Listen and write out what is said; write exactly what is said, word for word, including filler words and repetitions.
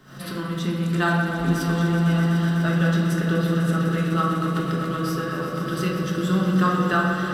Namličenje gradnje, ishođenje građevinske dozvole za projekt glavnog poduzetničku zonu, tako da